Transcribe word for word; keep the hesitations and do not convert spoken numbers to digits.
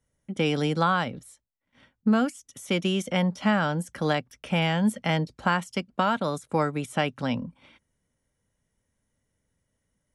Daily lives. Most cities and towns collect cans and plastic bottles for recycling.